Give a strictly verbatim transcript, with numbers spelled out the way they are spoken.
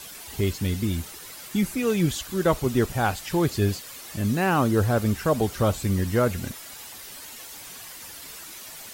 case may be, you feel you've screwed up with your past choices, and now you're having trouble trusting your judgment.